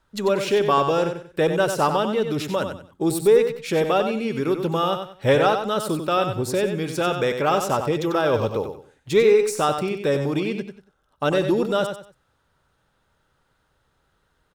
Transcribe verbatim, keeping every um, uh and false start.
જ વર્ષે બાબર તેમના સામાન્ય દુશ્મન ઉઝબેક શૈબાનીની વિરુદ્ધમાં હેરાતના સુલતાન હુસેન મિર્ઝા બેકરાર સાથે જોડાયો હતો, જે એક સાથી તૈમુરીદ અને દૂરના